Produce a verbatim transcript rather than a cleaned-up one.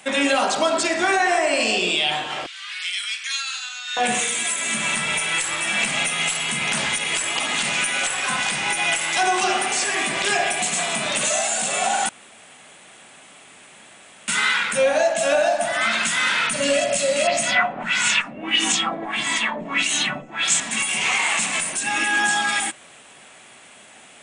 Do that. One, two, three. Here we go. And a one, two, three. Uh, uh, uh, uh.